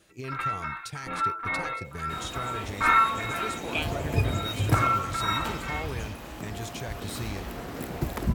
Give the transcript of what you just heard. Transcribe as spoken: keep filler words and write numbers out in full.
income, tax, tax advantage strategies, and that is for accredited investors only. So you can call in and just check to see it.